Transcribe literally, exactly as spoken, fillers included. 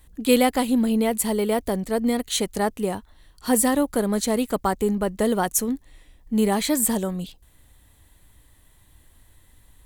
गेल्या काही महिन्यांत झालेल्या तंत्रज्ञान क्षेत्रातल्या हजारो कर्मचारी कपातींबद्दल वाचून निराशच झालो मी.